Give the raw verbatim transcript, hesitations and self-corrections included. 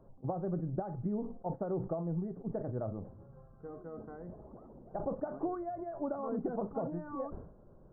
Uważaj, będzie Doug bił obszarówką, więc musisz uciekać od razu. Okej, okej, okej. Ja podskakuję, nie udało mi się podskoczyć. Nie.